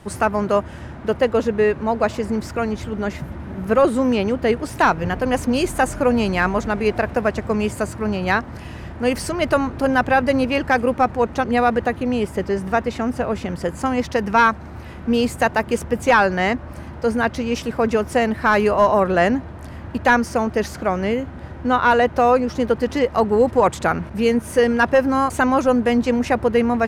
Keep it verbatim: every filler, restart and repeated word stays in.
ustawą do, do tego, żeby mogła się z nim schronić ludność w rozumieniu tej ustawy. Natomiast miejsca schronienia, można by je traktować jako miejsca schronienia, no i w sumie to, to naprawdę niewielka grupa płotcza miałaby takie miejsce, to jest dwa tysiące osiemset. Są jeszcze dwa miejsca takie specjalne, to znaczy jeśli chodzi o C N H i o Orlen i tam są też schrony, no ale to już nie dotyczy ogółu płoczczan, więc na pewno samorząd będzie musiał podejmować